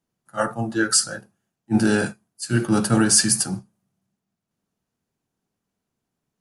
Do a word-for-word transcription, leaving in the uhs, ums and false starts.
carbon dioxide in the circulatory system.